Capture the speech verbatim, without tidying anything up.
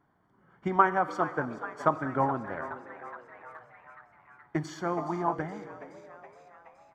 He might have something, something going there. And so we obey.